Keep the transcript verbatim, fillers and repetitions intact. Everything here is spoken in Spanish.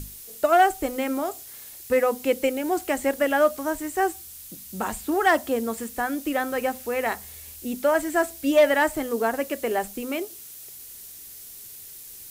todas tenemos, pero que tenemos que hacer de lado todas esas basura que nos están tirando allá afuera y todas esas piedras en lugar de que te lastimen.